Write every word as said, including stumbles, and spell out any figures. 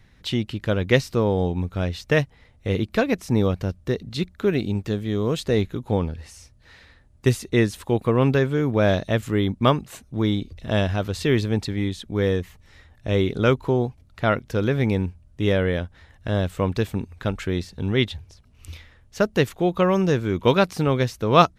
地域からゲストをお迎えして、いっかげつにわたってじっくりインタビューをしていくコーナーです。This is Fukuoka Rendezvous, where every month we uh, have a series of interviews with a local character living in the area uh, from different countries and regions. さて、福岡ロンデブーごがつのゲストは